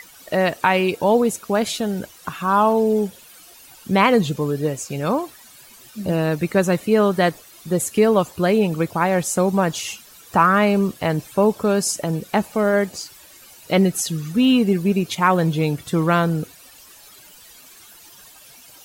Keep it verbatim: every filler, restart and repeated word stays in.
uh, I always question how manageable it is, you know, uh, because I feel that the skill of playing requires so much time and focus and effort, and it's really, really challenging to run